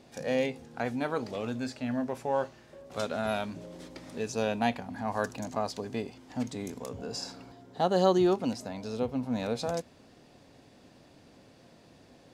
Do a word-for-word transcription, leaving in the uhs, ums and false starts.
A, I've never loaded this camera before, but um, it's a Nikon. How hard can it possibly be? How do you load this? How the hell do you open this thing? Does it open from the other side?